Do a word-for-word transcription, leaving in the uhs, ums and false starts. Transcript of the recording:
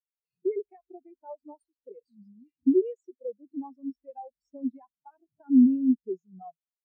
E ele quer aproveitar os nossos preços. Uhum. Nesse produto, nós vamos ter a opção de apartamentos em Nova